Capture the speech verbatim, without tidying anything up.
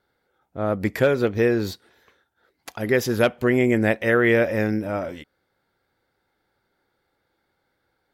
uh, because of his, I guess, his upbringing in that area. And uh,